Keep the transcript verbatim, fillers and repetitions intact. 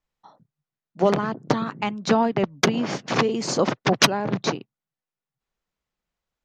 Volata enjoyed a brief phase of popularity.